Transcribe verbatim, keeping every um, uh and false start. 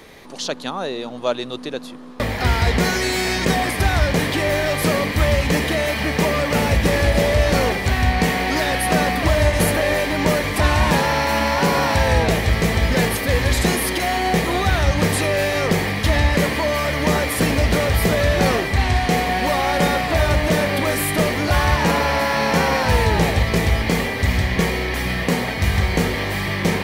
pour chacun et on va les noter là-dessus.